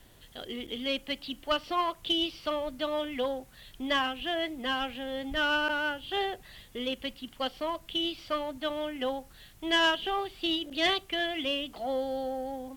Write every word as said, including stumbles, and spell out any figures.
Les petits poissons qui sont dans l'eau nagent, nagent, nagent. Les petits poissons qui sont dans l'eau nagent aussi bien que les gros.